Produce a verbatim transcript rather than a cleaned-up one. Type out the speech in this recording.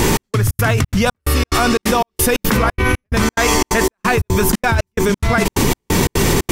with a sight. You ever see an underdog take flight in the night at the height of his God-given plight?